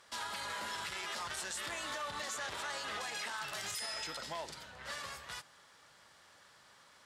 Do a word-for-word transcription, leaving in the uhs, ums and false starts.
Чего так мало-то?